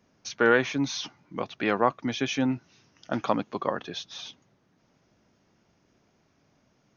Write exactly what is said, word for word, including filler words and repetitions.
Aspirations, well, to be a rock musician and comic book artist.